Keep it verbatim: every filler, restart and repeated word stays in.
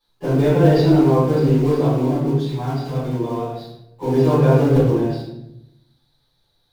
També apareixen en altres llengües del món aproximats a la pingolades, com és el cas del japonès.